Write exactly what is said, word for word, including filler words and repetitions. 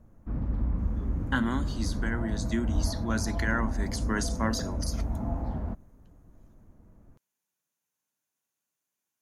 Among his various duties was the care of express parcels.